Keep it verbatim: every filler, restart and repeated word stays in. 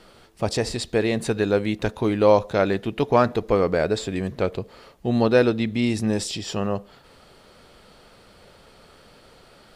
facessi esperienza della vita coi local e tutto quanto. Poi vabbè, adesso è diventato un modello di business, ci sono